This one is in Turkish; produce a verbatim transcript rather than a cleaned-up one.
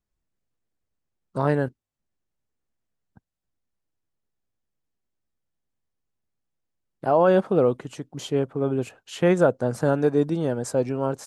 Aynen. Ya o yapılır, o küçük bir şey yapılabilir. Şey zaten sen de dedin ya, mesela cumartesi